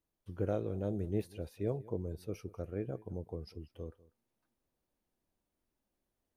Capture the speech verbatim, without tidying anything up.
Grado en Administración, comenzó su carrera como consultor.